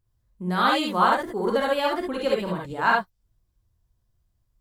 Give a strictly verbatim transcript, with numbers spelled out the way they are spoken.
நாய் வாரத்துக்கு ஒரு தடவையாவது குளிக்க வைக்க மாட்டியா?